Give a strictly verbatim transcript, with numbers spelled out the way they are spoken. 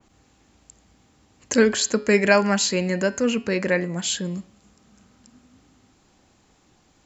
только что поиграл в машине да тоже поиграли в машину